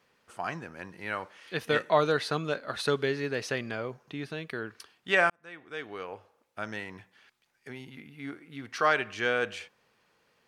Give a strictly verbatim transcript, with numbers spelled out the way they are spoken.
find them. And, you know, if there it, are there some that are so busy they say no, do you think? Or yeah, they they will. I mean, I mean you you, you try to judge